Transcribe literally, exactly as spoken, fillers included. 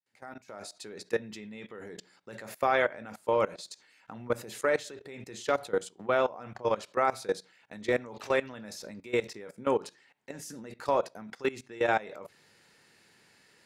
contrast to its dingy neighbourhood, like a fire in a forest, and with its freshly painted shutters, well unpolished brasses, and general cleanliness and gaiety of note, instantly caught and pleased the eye of